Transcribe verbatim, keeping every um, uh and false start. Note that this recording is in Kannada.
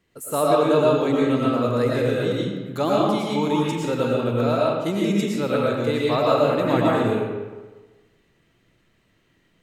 ಸಾವಿರದ ಒಂಬೈನೂರ ನಲವತ್ತೈದರಲ್ಲಿ ಗಾಂವ್ ಕಿ ಗೋರಿ ಚಿತ್ರದ ಮೂಲಕ ಹಿಂದಿ ಚಿತ್ರರಂಗಕ್ಕೆ ಪಾದಾರ್ಪಣೆ ಮಾಡಿದರು.